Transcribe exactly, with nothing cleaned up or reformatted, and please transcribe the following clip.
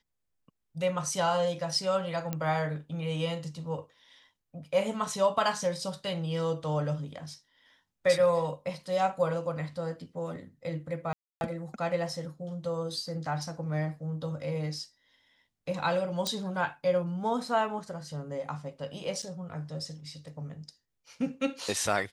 demasiada dedicación, ir a comprar ingredientes, tipo, es demasiado para ser sostenido todos los días. Sí, Pero estoy de acuerdo con esto de tipo el, el preparar, el buscar, el hacer juntos, sentarse a comer juntos es, es algo hermoso y es una hermosa demostración de afecto. Y eso es un acto de servicio, te comento. exacto.